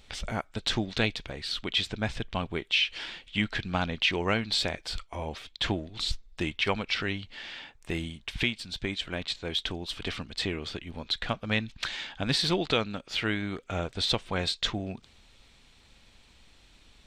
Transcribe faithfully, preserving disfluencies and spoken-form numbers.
at the tool database, which is the method by which you can manage your own set of tools, the geometry, the feeds and speeds related to those tools for different materials that you want to cut them in. And this is all done through uh, the software's tool